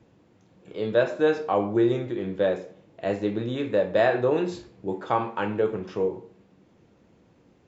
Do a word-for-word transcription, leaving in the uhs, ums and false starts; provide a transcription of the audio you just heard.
investors are willing to invest as they believe that bad loans will come under control